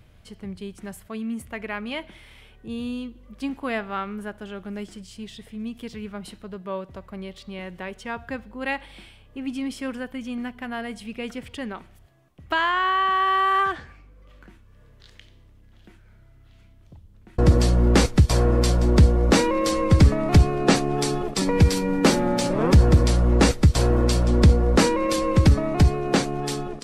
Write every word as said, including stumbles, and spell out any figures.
się tym dzielić na swoim Instagramie. I dziękuję Wam za to, że oglądaliście dzisiejszy filmik. Jeżeli Wam się podobało, to koniecznie dajcie łapkę w górę i widzimy się już za tydzień na kanale Dźwigaj Dziewczyno. Pa!